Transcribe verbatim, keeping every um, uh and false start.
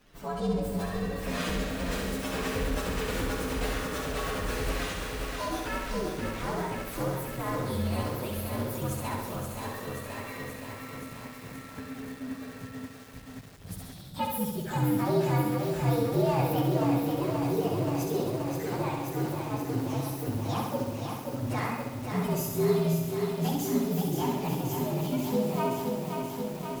Herzlich willkommen bei